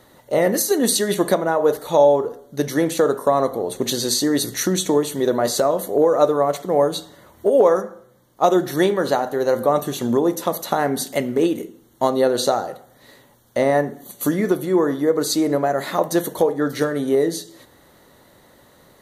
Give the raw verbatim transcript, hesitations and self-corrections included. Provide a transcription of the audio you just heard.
And this is a new series we're coming out with called The Dreamstarter Chronicles, which is a series of true stories from either myself or other entrepreneurs or other dreamers out there that have gone through some really tough times and made it on the other side. And for you, the viewer, you're able to see it no matter how difficult your journey is.